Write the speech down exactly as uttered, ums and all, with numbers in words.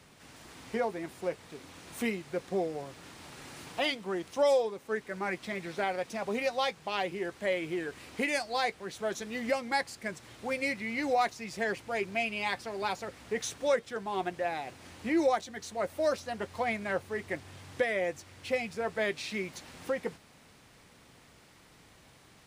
Heal the afflicted. Feed the poor. Angry, throw the freaking money changers out of the temple. He didn't like buy here, pay here. He didn't like respect. You young Mexicans, we need you. You watch these hairsprayed maniacs over the last hour exploit your mom and dad. You watch them exploit. Force them to clean their freaking beds, change their bed sheets, freaking